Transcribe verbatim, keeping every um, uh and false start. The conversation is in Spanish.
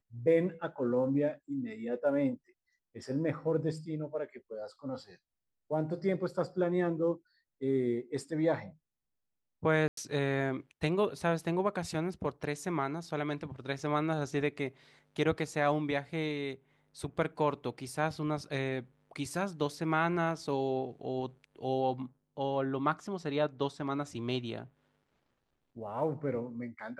ven a Colombia inmediatamente. Es el mejor destino para que puedas conocer. ¿Cuánto tiempo estás planeando eh, este viaje? Pues eh, tengo, sabes, tengo vacaciones por tres semanas, solamente por tres semanas, así de que quiero que sea un viaje súper corto, quizás unas, eh, quizás dos semanas o, o, o, o lo máximo sería dos semanas y media. Wow, pero me encanta